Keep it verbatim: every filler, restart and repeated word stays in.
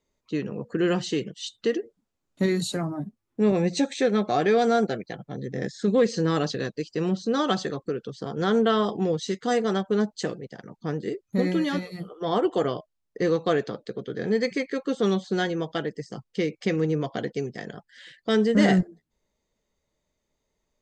っていうのが来るらしいの。知ってる？へえ、知らない。なんかめちゃくちゃなんかあれはなんだみたいな感じで、すごい砂嵐がやってきて、もう砂嵐が来るとさ、なんらもう視界がなくなっちゃうみたいな感じへ本当にあるのかえ、な。まああるから描かれたってことだよね。で、結局その砂に巻かれてさ、け、煙に巻かれてみたいな感じで、うん。